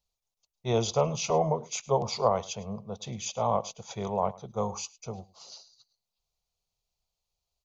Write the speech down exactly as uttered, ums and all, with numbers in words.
He has done so much ghostwriting that he starts to feel like a ghost too.